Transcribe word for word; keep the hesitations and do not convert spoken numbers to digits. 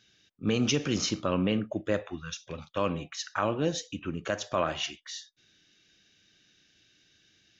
Menja principalment copèpodes planctònics, algues i tunicats pelàgics.